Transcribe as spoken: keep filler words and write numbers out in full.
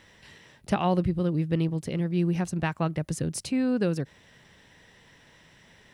to all the people that we've been able to interview. We have some backlogged episodes too. Those are